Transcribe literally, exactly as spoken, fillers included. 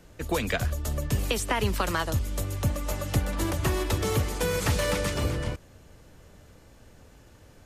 Cuenca. Estar informado.